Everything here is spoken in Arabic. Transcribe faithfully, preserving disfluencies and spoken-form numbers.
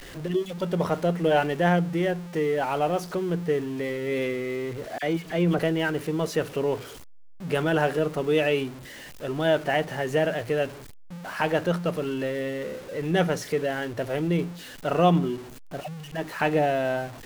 ده اللي كنت بخطط له، يعني دهب ديت على راس قمة ال- اي اي مكان يعني في مصيف تروح. جمالها غير طبيعي، المية بتاعتها زرقاء كده، حاجة تخطف ال- النفس كده، يعني انت فاهمني. الرمل الرمل هناك حاجة